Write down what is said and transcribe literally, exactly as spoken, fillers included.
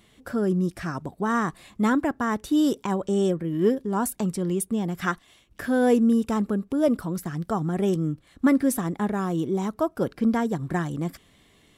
เคยมีข่าวบอกว่าน้ำประปาที่ แอล เอ หรือลอสแองเจลิสเนี่ยนะคะเคยมีการปนเปื้อนของสารก่อมะเร็งมันคือสารอะไรแล้วก็เกิดขึ้นได้อย่างไรนะคะ